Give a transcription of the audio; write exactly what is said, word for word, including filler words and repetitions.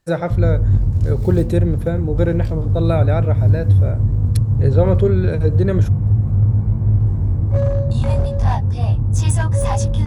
كذا حفله كل ترم، فاهم؟ وغير ان احنا بنطلع عيال رحلات، ف زي ما تقول الدنيا مش. 이 킬로미터 앞에 시속 사십 킬로미터